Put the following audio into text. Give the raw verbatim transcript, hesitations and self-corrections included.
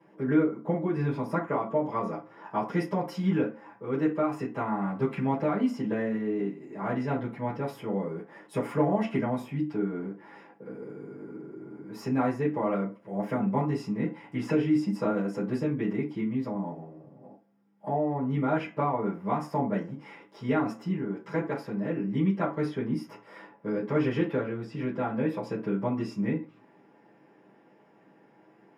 Le Congo mille neuf cent cinq, le rapport Brazza. Alors Tristan Thiel, au départ, c'est un documentariste. Il a réalisé un documentaire sur, heu, sur Florange qu'il a ensuite, heu heu, scénarisé pour la pour en faire une bande dessinée. Il s'agit ici de sa sa deuxième B D qui est mise en en images par, heu, Vincent Bailly, qui a un style, heu, très personnel, limite impressionniste. Heu, toi, G G, tu as aussi jeté un œil sur cette, heu, bande dessinée?